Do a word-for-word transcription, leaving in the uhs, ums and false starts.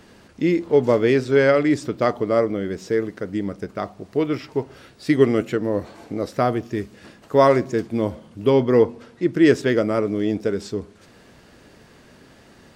i obavezuje, ali isto tako naravno i veseli kad imate takvu podršku. Sigurno ćemo nastaviti kvalitetno, dobro i prije svega naravno u interesu